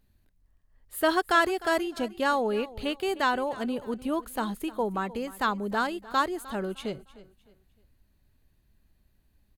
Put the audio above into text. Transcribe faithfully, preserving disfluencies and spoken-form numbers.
સહકાર્યકારી જગ્યાઓ એ ઠેકેદારો અને ઉદ્યોગસાહસિકો માટે સામુદાયિક કાર્યસ્થળો છે.